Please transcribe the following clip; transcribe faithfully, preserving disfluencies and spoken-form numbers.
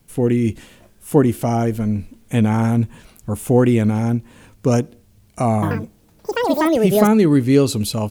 forty, forty-five and, and on, or forty and on. But um, he finally, he finally reveals himself.